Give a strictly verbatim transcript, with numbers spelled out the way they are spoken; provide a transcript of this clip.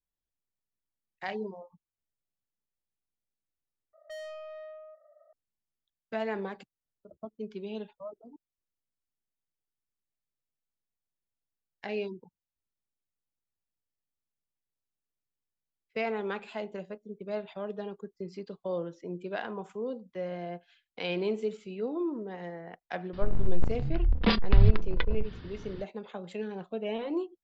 ايوه فعلا معاك. لفت انتباهي للحوار ده. ايوه فعلا معاك حق، انت لفت انتباهي للحوار ده، انا كنت نسيته خالص. انت بقى المفروض آه، آه، ننزل في يوم آه، قبل برضو ما نسافر، انا وانت نكون الفلوس اللي احنا محوشينها هناخدها يعني،